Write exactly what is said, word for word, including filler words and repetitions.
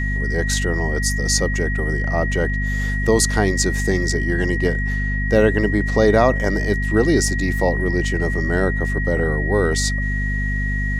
over the external, it's the subject over the object, those kinds of things that you're going to get that are going to be played out, and it really is the default religion of America, for better or worse.